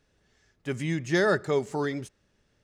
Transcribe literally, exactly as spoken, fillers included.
to view Jericho, for himself.